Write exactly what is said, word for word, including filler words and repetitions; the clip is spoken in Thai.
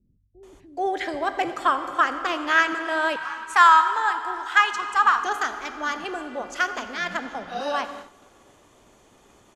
กูถือว่าเป็นของขวัญแต่งงานมึงเลยสองหมื่นกูให้ชุดเจ้าบ่าวเจ้าสาวแอดวานซ์ให้มึงบวกช่างแต่งหน้าทำผมด้วย